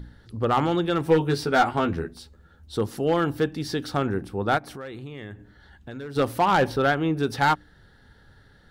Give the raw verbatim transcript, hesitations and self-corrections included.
but I'm only going to focus it at hundreds. So four and fifty-six hundredths, well, that's right here. And there's a five, so that means it's half.